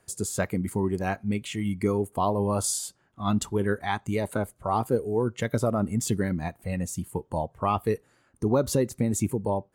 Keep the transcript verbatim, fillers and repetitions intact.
Just a second before we do that, make sure you go follow us on Twitter at the F F Prophet, or check us out on Instagram at Fantasy Football Prophet. The website's fantasy football